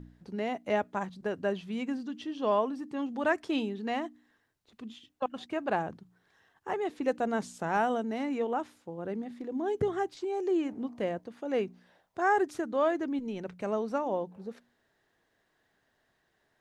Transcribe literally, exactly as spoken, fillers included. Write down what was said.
né? É a parte da- das vigas e dos tijolos e tem uns buraquinhos, né? Tipo de tijolos quebrados. Aí minha filha tá na sala, né? E eu lá fora. Aí minha filha, mãe, tem um ratinho ali no teto. Eu falei, para de ser doida, menina, porque ela usa óculos. Eu